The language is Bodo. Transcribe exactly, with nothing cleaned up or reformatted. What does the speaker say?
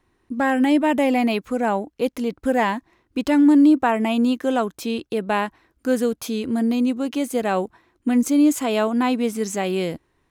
बारनाय बादायलायनायफोराव, एथलीटफोरा बिथांमोननि बारनायनि गोलावथि एबा गोजौथि मोन्नैनिबो गेजेराव मोनसेनि सायाव नायबिजिरजायो।